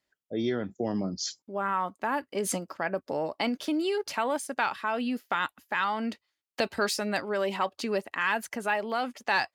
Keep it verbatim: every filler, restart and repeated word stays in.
a year and four months. Wow, that is incredible. And can you tell us about how you fa- found the person that really helped you with ads? Because I loved that